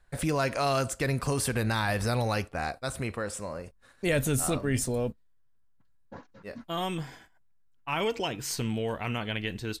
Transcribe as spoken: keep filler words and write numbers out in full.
I feel like, oh, it's getting closer to Knives. I don't like that. That's me personally. Yeah, it's a slippery um, slope. Yeah. Um, I would like some more. I'm not going to get into this